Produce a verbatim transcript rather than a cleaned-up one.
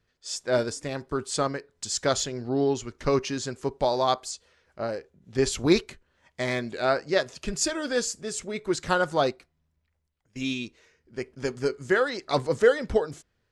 uh, the Stanford Summit discussing rules with coaches and football ops uh, this week. And uh, yeah, consider this this week was kind of like the the the, the very of a very important